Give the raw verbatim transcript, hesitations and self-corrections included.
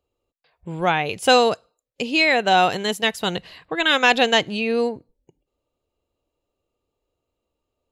Right. So here, though, in this next one, we're going to imagine that you